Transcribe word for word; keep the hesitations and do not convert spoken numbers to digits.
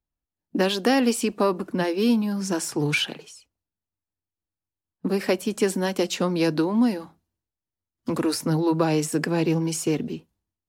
Дождались и по обыкновению заслушались. «Вы хотите знать, о чем я думаю?» Грустно улыбаясь, заговорил Мессербий.